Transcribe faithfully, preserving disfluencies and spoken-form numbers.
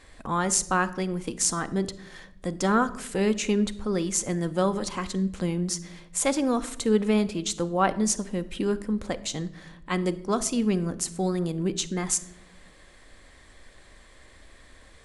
eyes sparkling with excitement, the dark fur-trimmed pelisse and the velvet hat and plumes, setting off to advantage the whiteness of her pure complexion and the glossy ringlets falling in rich mass.